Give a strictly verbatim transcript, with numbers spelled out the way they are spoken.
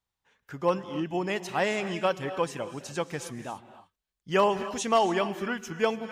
그건 일본의 자해행위가 될 것이라고 지적했습니다. 이어 후쿠시마 오염수를 주변국